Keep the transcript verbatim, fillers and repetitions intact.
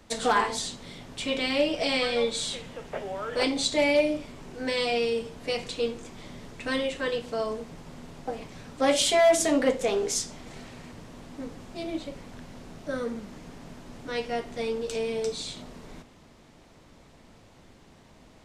Class. Today is Wednesday, May fifteenth, twenty twenty-four. Okay. Let's share some good things. Um, my good thing is